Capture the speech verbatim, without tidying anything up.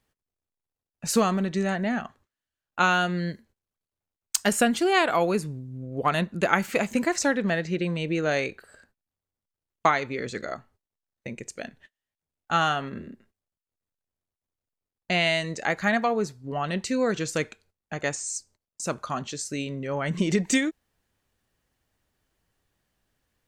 So I'm going to do that now. Um, essentially, I'd always wanted, I, f- I think I've started meditating maybe like five years ago. I think it's been. Um, and I kind of always wanted to, or just like, I guess, subconsciously know I needed to.